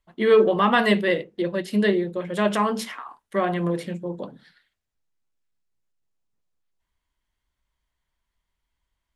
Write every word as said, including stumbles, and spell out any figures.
因为我妈妈那辈也会听的一个歌手叫张强，不知道你有没有听说过？